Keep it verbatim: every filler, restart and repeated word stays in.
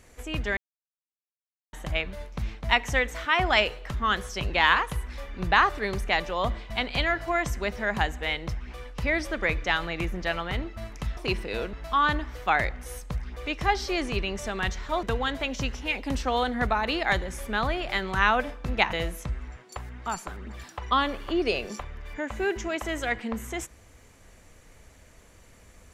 during essay. Excerpts highlight constant gas, bathroom schedule, and intercourse with her husband. Here's the breakdown, ladies and gentlemen. Healthy food on farts. Because she is eating so much health, the one thing she can't control in her body are the smelly and loud gases. Awesome. On eating, her food choices are consistent